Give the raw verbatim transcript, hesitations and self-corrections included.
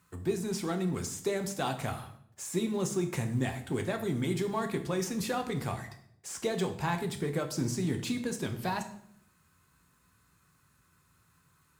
Business running with Stamps dot com. Seamlessly connect with every major marketplace and shopping cart. Schedule package pickups and see your cheapest and fast